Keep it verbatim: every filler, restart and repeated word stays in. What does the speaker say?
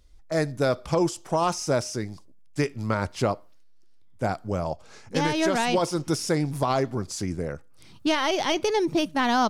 and the post-processing didn't match up that well. And yeah, it just right. wasn't the same vibrancy there. Yeah, I, I didn't pick that up.